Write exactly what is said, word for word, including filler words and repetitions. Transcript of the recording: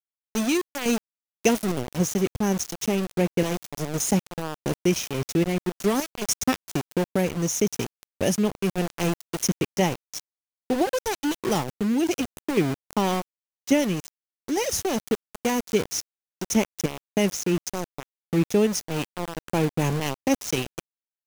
The U K government has said it plans to change regulations in the second half of this year to enable driverless taxis to operate in the city, but has not given a specific date. But what will that look like, and will it improve our journeys? Let's first look at Gadgets detective Bev C. Turner, who joins me on the programme now. Bev C.,